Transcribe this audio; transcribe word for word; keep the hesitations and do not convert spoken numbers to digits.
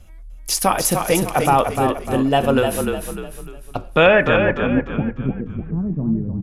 started to think about the, the level of a burden